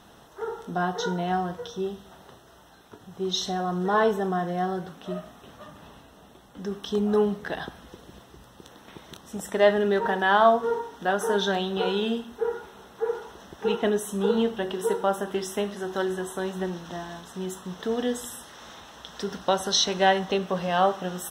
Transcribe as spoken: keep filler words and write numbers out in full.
bate nela aqui, deixa ela mais amarela do que, do que nunca. Se inscreve no meu canal, dá o seu joinha aí, clica no sininho para que você possa ter sempre as atualizações das minhas pinturas, que tudo possa chegar em tempo real para você.